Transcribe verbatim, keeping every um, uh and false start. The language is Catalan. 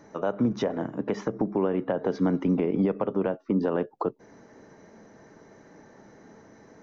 A l'edat mitjana aquesta popularitat es mantingué i ha perdurat fins a l'època actual.